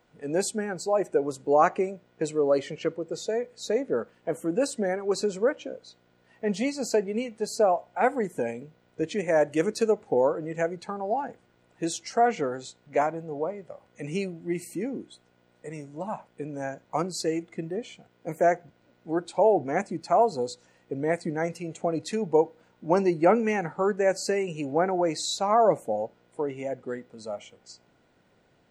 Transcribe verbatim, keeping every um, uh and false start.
in this man's life that was blocking his relationship with the sa- Savior. And for this man, it was his riches. And Jesus said, you need to sell everything that you had, give it to the poor, and you'd have eternal life. His treasures got in the way, though, and he refused, and he left in that unsaved condition. In fact, we're told, Matthew tells us in Matthew nineteen twenty-two, but when the young man heard that saying, he went away sorrowful, for he had great possessions.